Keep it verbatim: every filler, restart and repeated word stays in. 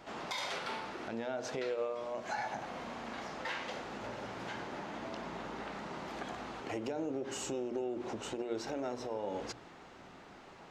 안녕하세요. 백양국수로 국수를 삶아서